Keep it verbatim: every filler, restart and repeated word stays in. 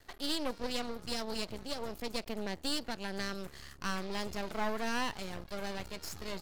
i no podíem obviar avui aquest dia, ho hem fet ja aquest matí parlant amb, amb l'Àngel Roure, eh, autora d'aquests tres